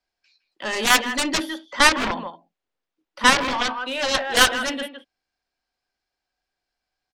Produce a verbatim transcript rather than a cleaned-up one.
Eee, yani üzerinde su termo. Termo at diye ya ya üzerinde